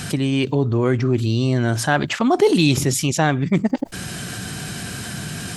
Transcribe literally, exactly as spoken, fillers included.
aquele odor de urina, sabe? Tipo, é uma delícia, assim, sabe?